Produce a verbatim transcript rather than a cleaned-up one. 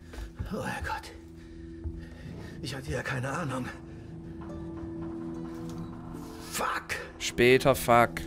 Oh Herrgott. Ich hatte ja keine Ahnung. Fuck. Später, fuck.